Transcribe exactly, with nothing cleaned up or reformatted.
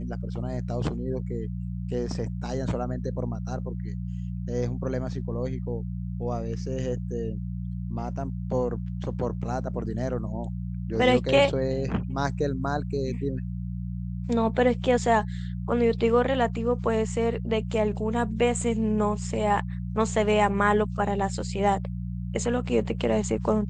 las personas en Estados Unidos que, que se estallan solamente por matar, porque es un problema psicológico, o a veces este, matan por, por plata, por dinero, no. Yo Pero digo es que que, eso es más que el mal que, dime. no, pero es que, o sea, cuando yo te digo relativo, puede ser de que algunas veces no sea, no se vea malo para la sociedad. Eso es lo que yo te quiero decir cuando